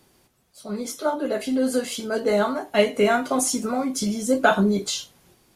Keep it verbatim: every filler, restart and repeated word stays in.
Son histoire de la philosophie moderne a été intensivement utilisée par Nietzsche.